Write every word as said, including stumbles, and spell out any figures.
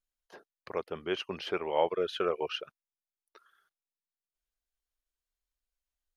però també es conserva obra a Saragossa.